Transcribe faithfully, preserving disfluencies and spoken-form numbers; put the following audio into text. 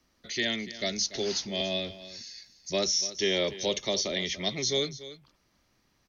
erklären ganz kurz mal, was der Podcaster eigentlich machen soll?